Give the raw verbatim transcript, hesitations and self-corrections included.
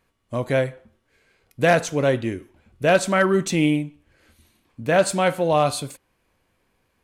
Okay? That's what I do. That's my routine. That's my philosophy.